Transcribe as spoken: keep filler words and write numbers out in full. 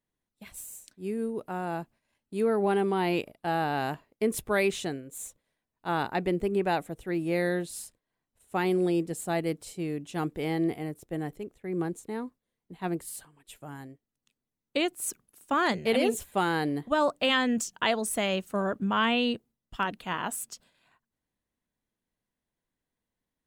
Yes. You uh, you are one of my uh, inspirations. Uh, I've been thinking about it for three years. Finally decided to jump in, and it's been, I think, three months now, and having so much fun. It's fun. It I is mean, fun. Well, and I will say for my podcast,